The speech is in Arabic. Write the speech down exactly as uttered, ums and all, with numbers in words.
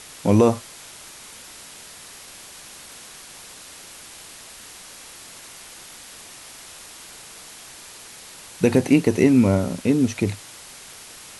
والله. ده كانت ايه كانت ايه الم... ايه المشكلة؟